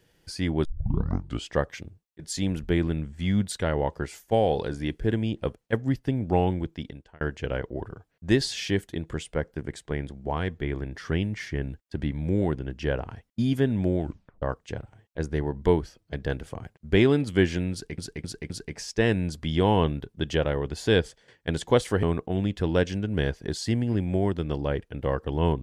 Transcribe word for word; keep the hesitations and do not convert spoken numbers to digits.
See was destruction. It seems Baylan viewed Skywalker's fall as the epitome of everything wrong with the entire Jedi Order. This shift in perspective explains why Baylan trained Shin to be more than a Jedi, even more Dark Jedi, as they were both identified. Baylan's visions ex ex ex extends beyond the Jedi or the Sith, and his quest for him, known only to legend and myth, is seemingly more than the light and dark alone.